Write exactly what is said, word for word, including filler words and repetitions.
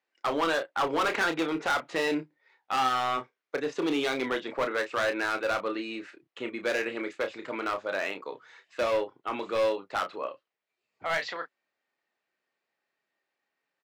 I want to I want to kind of give him top ten, uh, but there's so many young emerging quarterbacks right now that I believe can be better than him, especially coming off of that ankle. So I'm going to go top twelve. All right, so we're